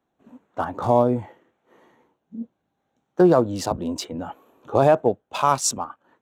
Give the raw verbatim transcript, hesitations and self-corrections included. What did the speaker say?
大概都有二十年前啦。佢係一部 Plasma